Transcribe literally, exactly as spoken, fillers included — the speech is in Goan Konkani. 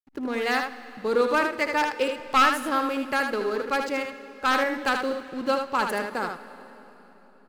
म्हणल्यार बरोबर तेका एक पांच धा मिनटां दवरपाचें कारण तातूंत उदक पाजारता.